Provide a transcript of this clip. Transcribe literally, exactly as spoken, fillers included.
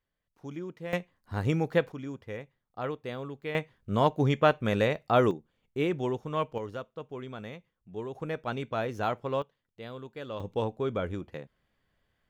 ফুলি উঠে, হাঁহিমুখে ফুলি উঠে আৰু তেওঁলোকে ন-কুঁহিপাত মেলে আৰু এই বৰষুণৰ পৰ্যাপ্ত পৰিমাণে বৰষুণে পানী পায় যাৰ ফলত তেওঁলোকে লহপহকৈ বাঢ়ি উঠে